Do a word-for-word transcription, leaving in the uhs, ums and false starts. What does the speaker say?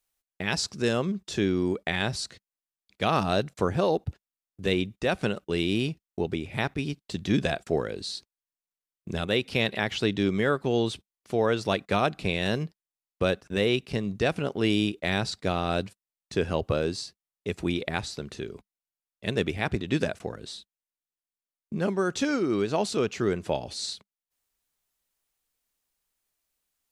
ask them to ask God for help, they definitely will be happy to do that for us. Now, they can't actually do miracles for us like God can, but they can definitely ask God to help us if we ask them to, and they'd be happy to do that for us. Number two is also a true and false.